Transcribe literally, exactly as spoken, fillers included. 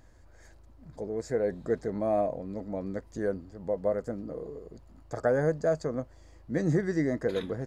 Kolosera götüma onluk mamlık diyen baratın takaya hıccaç onu men hübidigen kalem bu